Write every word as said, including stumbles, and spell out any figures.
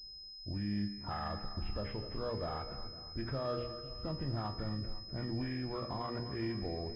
We have a special throwback because something happened and we were unable